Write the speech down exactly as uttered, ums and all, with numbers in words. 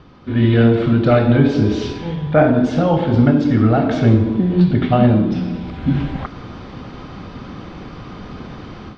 for the, uh, for the diagnosis. Mm. That in itself is immensely relaxing mm. to the client. Mm.